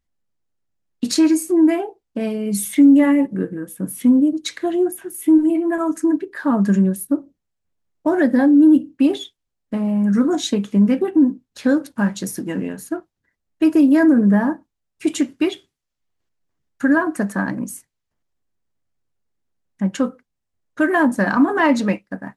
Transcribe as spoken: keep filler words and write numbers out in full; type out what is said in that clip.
İçerisinde e, sünger görüyorsun. Süngeri çıkarıyorsun. Süngerin altını bir kaldırıyorsun. Orada minik bir e, rulo şeklinde bir kağıt parçası görüyorsun. Ve de yanında küçük bir pırlanta tanesi. Yani çok pırlanta ama mercimek kadar.